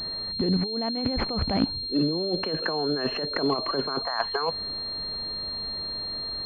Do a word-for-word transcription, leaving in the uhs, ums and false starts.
De nouveau, la mairesse Fortin. Nous, qu'est-ce qu'on a fait comme représentation?